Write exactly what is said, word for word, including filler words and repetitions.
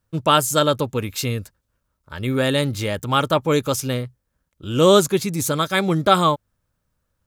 Pass जाला तो परिक्षेंत, आनी वेल्यान झेत मारता पळय कसलें. लज कशी दिसना काय म्हणटा हांव.